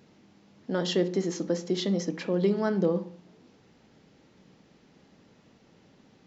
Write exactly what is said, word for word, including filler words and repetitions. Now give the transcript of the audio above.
Not sure if this is superstition, it's a trolling one though.